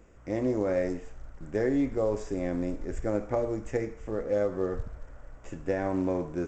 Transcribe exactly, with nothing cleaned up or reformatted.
anyways, there you go, Sammy. It's going to probably take forever to download this